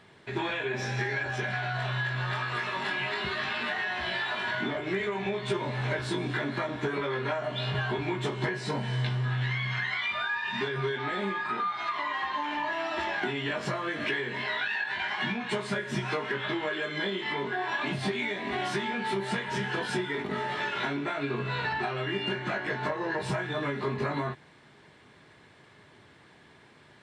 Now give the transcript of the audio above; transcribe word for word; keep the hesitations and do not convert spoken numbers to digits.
Tú eres, iglesia. Lo admiro mucho, es un cantante de la verdad, con mucho peso, desde México. Y ya saben que muchos éxitos que tuvo allá en México, y siguen, siguen sus éxitos, siguen andando. A la vista está que todos los años nos encontramos